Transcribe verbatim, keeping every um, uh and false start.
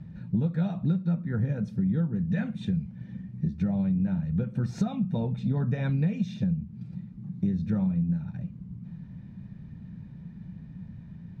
Look up, lift up your heads, for your redemption is drawing nigh. But for some folks, your damnation is drawing nigh.